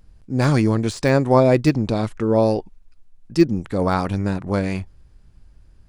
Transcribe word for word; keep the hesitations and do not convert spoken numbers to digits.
Now you understand why I didn't, after all, didn't go out in that way.